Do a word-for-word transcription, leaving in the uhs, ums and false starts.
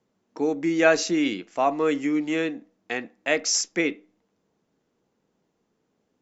Kobayashi Farmer Union and Acexspade